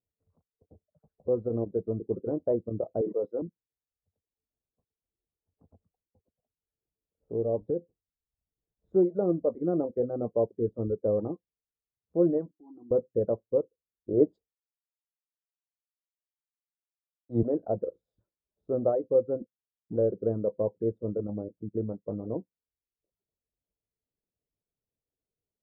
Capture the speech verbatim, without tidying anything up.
Person object வந்து கொடுக்குறேன். Type வந்து ஐ பர்சன். ஒரு ஆப்ஜெக்ட். ஸோ இதில் வந்து பார்த்தீங்கன்னா நமக்கு என்னென்ன ப்ராப்பர்ட்டிஸ் வந்து தேவைன்னா full name, phone number, date of birth, age, email address. So இந்த ஐ பர்சனில் இருக்கிற இந்த ப்ராப்பர்ட்டிஸ் வந்து நம்ம இம்ப்ளிமெண்ட் பண்ணணும்.